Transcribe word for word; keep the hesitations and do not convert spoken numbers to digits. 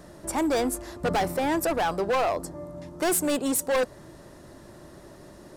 attendance, but by fans around the world. This made esports